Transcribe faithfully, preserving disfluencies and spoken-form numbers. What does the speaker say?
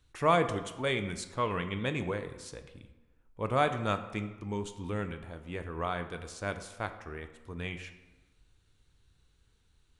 "Try to explain this coloring in many ways," said he, "but I do not think the most learned have yet arrived at a satisfactory explanation."